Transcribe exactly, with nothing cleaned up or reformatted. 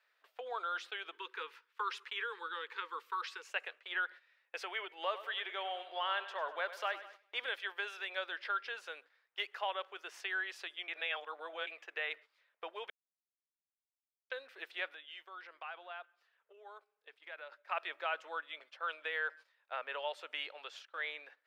foreigners through the book of First Peter, and we're going to cover First and Second Peter. And so we would love for you to go online to our website, even if you're visiting other churches, and get caught up with the series so you can nail it. We're waiting today. But we'll be, if you have the YouVersion Bible app, or if you got a copy of God's Word, you can turn there. Um, it'll also be on the screen